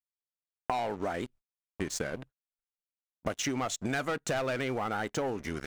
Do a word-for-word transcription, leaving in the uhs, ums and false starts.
"All right," he said. "But you must never tell anyone I told you